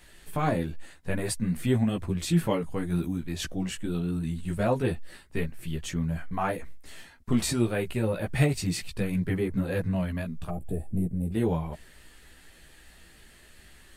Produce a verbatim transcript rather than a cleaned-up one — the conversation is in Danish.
fejl, da næsten fire hundrede politifolk rykkede ud ved skoleskyderiet i Uvalde den fireogtyvende maj. Politiet reagerede apatisk, da en bevæbnet atten-årig mand dræbte nitten elever.